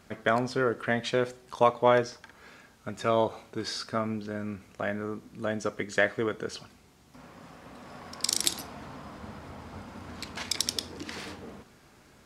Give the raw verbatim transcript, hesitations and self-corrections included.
like balancer or crankshaft clockwise until this comes and line, lines up exactly with this one.